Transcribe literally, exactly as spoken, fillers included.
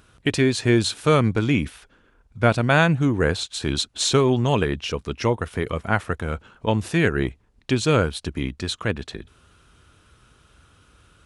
It is his firm belief that a man who rests his sole knowledge of the geography of Africa on theory deserves to be discredited.